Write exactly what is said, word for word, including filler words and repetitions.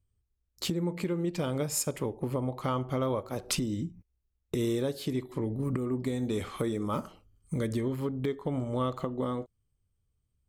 kiri mu kilomita nga ssatu okuva mu Kampala wakati era kiri ku luguudo olugenda e Hoima nga gye buvuddeko mu mwaka gwa